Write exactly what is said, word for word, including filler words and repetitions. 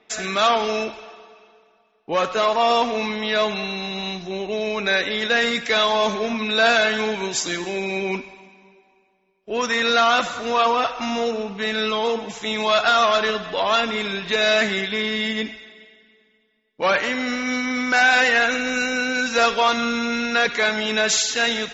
يسمعوا وتراهم ينظرون إليك وهم لا يبصرون خذ العفو وأمر بالعرف وأعرض عن الجاهلين وإما ينزغنك من الشيطان